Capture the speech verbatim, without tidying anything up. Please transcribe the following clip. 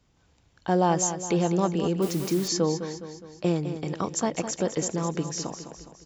Alas, they have not been able to do so, and an outside expert is now being sought.